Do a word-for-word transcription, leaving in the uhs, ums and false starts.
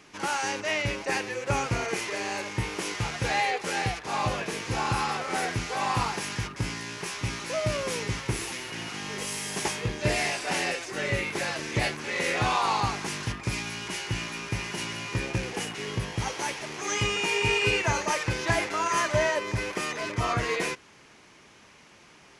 My name tattooed on her chest. My favorite poet is Robert Frost. Woo! His imagery just gets me off. I like to bleed. I like to shave my lips. And party.